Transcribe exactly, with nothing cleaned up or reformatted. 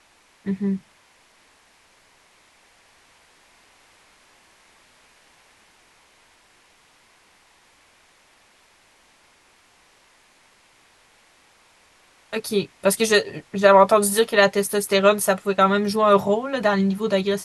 Mmh. OK. Parce que je j'avais entendu dire que la testostérone, ça pouvait quand même jouer un rôle là, dans les niveaux d'agressivité.